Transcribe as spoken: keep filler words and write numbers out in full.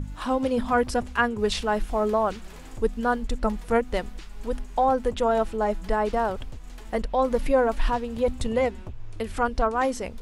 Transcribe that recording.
How many hearts of anguish lie forlorn, with none to comfort them, with all the joy of life died out, and all the fear of having yet to live in front arising.